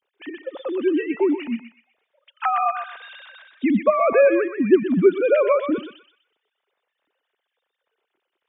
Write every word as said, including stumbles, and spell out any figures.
You bought it!